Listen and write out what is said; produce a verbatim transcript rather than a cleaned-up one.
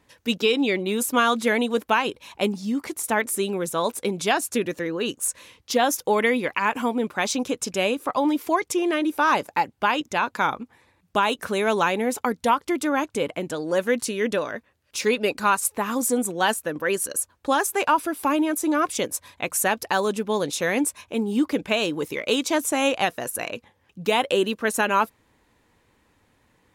Begin your new smile journey with Byte, and you could start seeing results in just two to three weeks. Just order your at-home impression kit today for only fourteen ninety-five at byte dot com. Byte Clear aligners are doctor-directed and delivered to your door. Treatment costs thousands less than braces. Plus, they offer financing options, accept eligible insurance, and you can pay with your H S A F S A. Get eighty percent off